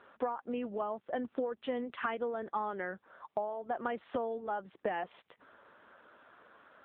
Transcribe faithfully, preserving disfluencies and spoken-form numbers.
brought me wealth and fortune, title and honor, all that my soul loves best.